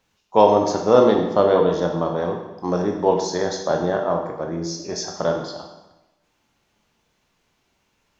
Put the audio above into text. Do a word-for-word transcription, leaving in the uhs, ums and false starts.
Com encertadament fa veure Germà Bel, Madrid vol ser a Espanya el que París és a França.